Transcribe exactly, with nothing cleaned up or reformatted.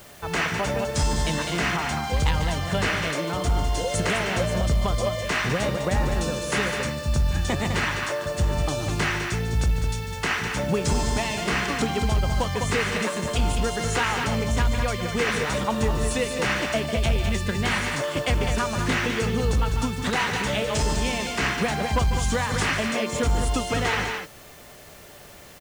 Motherfucker in the empire, L A country, you know, together as motherfucker, red, red, and little silver. We we bang through your motherfucker city. This is East Riverside. Homie, tell me, are you with me? I'm Little Sick, aka Mister Nasty. Every time I creep through your hood, my crew's clapping. A O E N, grab the fucking strap and make sure the stupid ass